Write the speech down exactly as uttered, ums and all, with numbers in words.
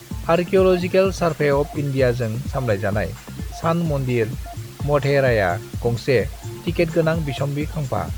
आर्किअलजिकेल survey of इन्डियाजों सामलायजानाय सान मन्दिर मधेराया गंसे टिकेट गोनां बिसम्बि खाम्फा।